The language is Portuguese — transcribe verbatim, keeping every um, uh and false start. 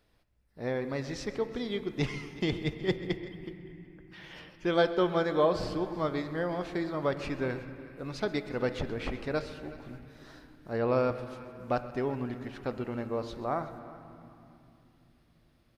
É, mas isso é que é o perigo dele. Você vai tomando igual suco. Uma vez minha irmã fez uma batida. Eu não sabia que era batida, eu achei que era suco, né? Aí ela bateu no liquidificador o negócio lá.